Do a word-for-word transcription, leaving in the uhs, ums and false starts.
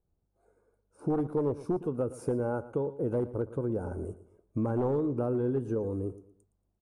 Fu riconosciuto dal Senato e dai pretoriani, ma non dalle legioni.